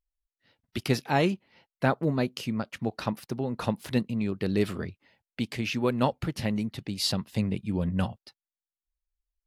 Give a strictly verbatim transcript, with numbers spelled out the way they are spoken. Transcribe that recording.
Because A, that will make you much more comfortable and confident in your delivery, because you are not pretending to be something that you are not.